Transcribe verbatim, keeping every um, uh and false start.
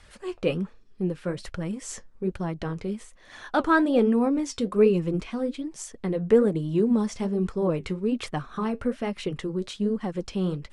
"Reflecting, in the first place," replied Dantes, "upon the enormous degree of intelligence and ability you must have employed to reach the high perfection to which you have attained,